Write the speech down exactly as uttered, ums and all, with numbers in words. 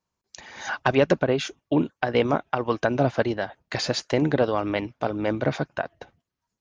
Aviat apareix un edema al voltant de la ferida, que s'estén gradualment pel membre afectat.